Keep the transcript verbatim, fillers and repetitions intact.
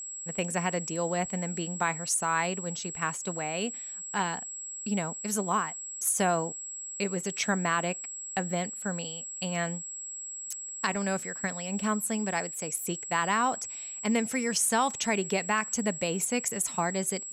the things I had to deal with, and then being by her side when she passed away, uh, you know, it was a lot. So it was a traumatic event for me. And I don't know if you're currently in counseling, but I would say seek that out. And then for yourself, try to get back to the basics as hard as it